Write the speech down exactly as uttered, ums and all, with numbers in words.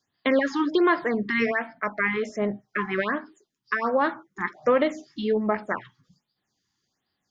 En las últimas entregas aparecen, además, agua, tractores y un bazar.